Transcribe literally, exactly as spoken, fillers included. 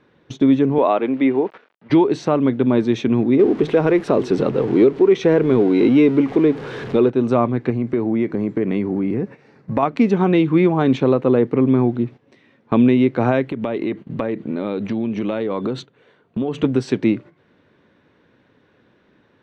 Division हो, RNB हो, जो इस साल मैग्डमाइजेशन हुई है वो पिछले हर एक साल से ज़्यादा हुई है और पूरे शहर में हुई है। ये बिल्कुल एक गलत इल्ज़ाम है, कहीं पे हुई है कहीं पे नहीं हुई है। बाकी जहाँ नहीं हुई वहाँ इंशाल्लाह ताला अप्रैल में होगी। हमने ये कहा है कि bye by June, July, August most of the city